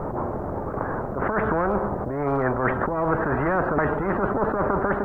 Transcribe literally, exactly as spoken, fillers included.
The first one, being in verse twelve, it says, yes, and Jesus will suffer persecution.